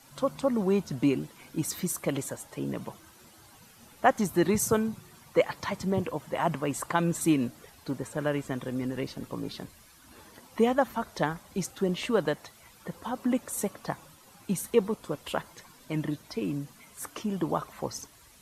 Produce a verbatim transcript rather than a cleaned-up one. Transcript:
total wage bill is fiscally sustainable. That is the reason the attachment of the advice comes in to the Salaries and Remuneration Commission. The other factor is to ensure that the public sector is able to attract and retain skilled workforce